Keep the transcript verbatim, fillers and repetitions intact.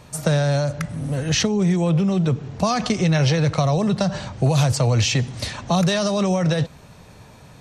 شو هیوادونو د پاکي انرژي د کارولو ته وهڅول شي. ا د یادولو ور ده